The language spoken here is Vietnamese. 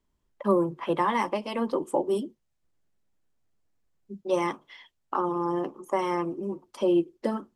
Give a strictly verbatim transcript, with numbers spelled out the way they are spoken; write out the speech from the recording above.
Thường thì đó là cái cái đối tượng phổ biến. Dạ. Ờ, và thì tôi